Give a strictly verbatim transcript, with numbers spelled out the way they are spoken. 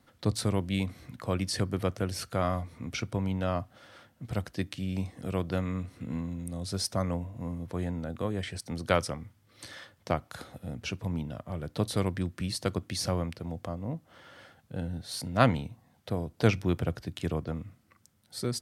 To, co robi Koalicja Obywatelska, przypomina praktyki rodem no, ze stanu wojennego. Ja się z tym zgadzam. Tak, przypomina. Ale to, co robił PiS, tak odpisałem temu panu, z nami to też były praktyki rodem ze